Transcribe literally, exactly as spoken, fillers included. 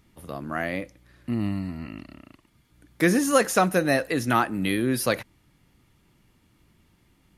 of them, right? Because mm. this is like something that is not news. Like,